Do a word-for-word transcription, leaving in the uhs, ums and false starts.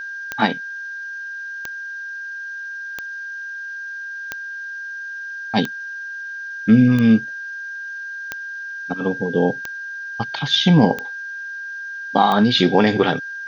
はい。はい。うーん。なるほど。私も、まあ、にじゅうごねんぐらい